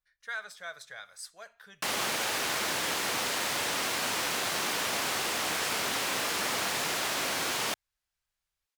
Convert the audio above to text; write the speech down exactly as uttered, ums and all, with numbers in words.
Travis, Travis, Travis, what could be...